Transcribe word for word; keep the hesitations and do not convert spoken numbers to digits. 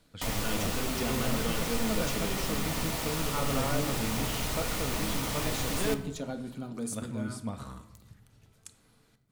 عشان چقدر میتونم قسط بدم. نسمخ